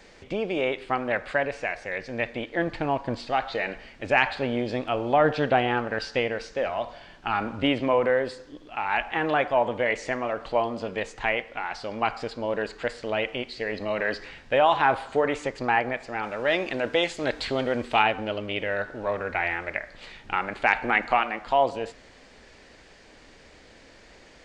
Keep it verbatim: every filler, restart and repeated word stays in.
deviate from their predecessors in that the internal construction is actually using a larger diameter stator still. Um, these motors, uh, and like all the very similar clones of this type, uh, so Muxus motors, Crystalite, H-series motors, they all have forty-six magnets around the ring, and they're based on a two hundred five millimeter rotor diameter. Um, in fact, Nine Continent calls this